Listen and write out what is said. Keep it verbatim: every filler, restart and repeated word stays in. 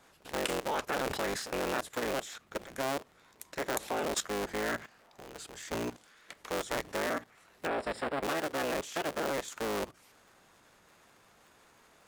and lock that in place, and then that's pretty much good to go. Take our final screw here on this machine, goes right there. Now, as I said, it might have been, it should have been a screw